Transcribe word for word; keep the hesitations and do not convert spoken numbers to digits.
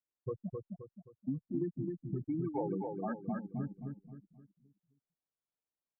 Putting the roller.